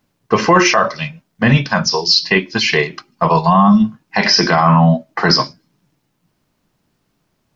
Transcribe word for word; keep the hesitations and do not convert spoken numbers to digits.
Before sharpening, many pencils take the shape of a long hexagonal prism.